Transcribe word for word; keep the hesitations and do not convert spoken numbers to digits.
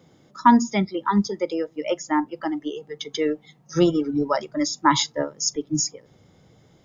constantly until the day of your exam, you're going to be able to do really, really well. You're going to smash the speaking skill.